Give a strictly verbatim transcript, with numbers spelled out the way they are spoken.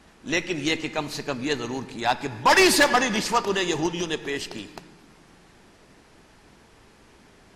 लेकिन यह कि कम से कम यह जरूर किया कि बड़ी से बड़ी रिश्वत उन्हें यहूदियों ने पेश की।